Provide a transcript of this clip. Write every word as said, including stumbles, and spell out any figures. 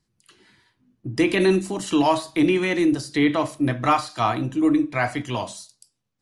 They can enforce laws anywhere in the state of Nebraska, including traffic laws.